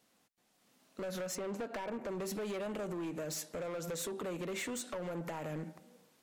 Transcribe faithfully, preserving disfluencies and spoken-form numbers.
Les racions de carn també es veieren reduïdes, però les de sucre i greixos augmentaren.